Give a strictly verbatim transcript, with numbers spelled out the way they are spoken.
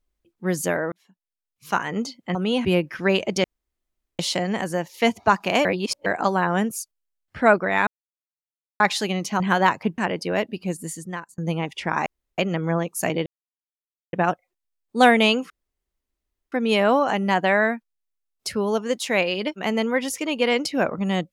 reserve fund. And me would be a great addition as a fifth bucket or your allowance program. I'm actually going to tell how that could how to do it because this is not something I've tried and I'm really excited about learning from you, another tool of the trade. And then we're just going to get into it. We're going to